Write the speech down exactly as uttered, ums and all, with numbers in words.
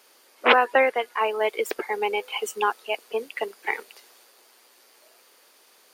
Whether that eyelid is permanent has not yet been confirmed.